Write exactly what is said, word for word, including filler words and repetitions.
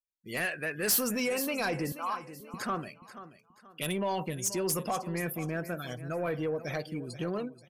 Yeah, th- this was the this ending was the I did not see coming. coming. Kenny Malkin steals the puck from Anthony Mantha. I have no idea what the heck he was doing.